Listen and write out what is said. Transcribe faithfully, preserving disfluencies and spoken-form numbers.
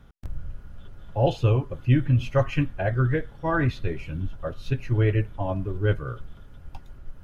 Also, a few construction aggregate quarry stations are situated on the river.